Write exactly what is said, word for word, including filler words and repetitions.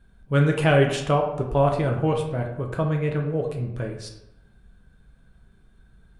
When the carriage stopped, the party on horseback were coming at a walking pace.